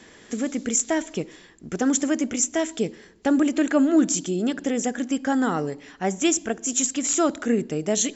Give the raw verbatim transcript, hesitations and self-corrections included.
В этой приставке, потому что в этой приставке там были только мультики и некоторые закрытые каналы, а здесь практически все открыто, и даже